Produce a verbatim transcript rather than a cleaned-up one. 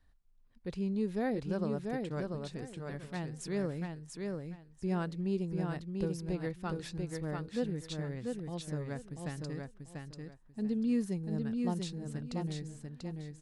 But he knew very but little, knew of, very Detroit little of Detroit and their friends, really, friends, really, beyond meeting beyond them at those bigger functions bigger where functions literature where is literature also, is represented, also represented, and amusing and them amusing at luncheons and dinners and dinners.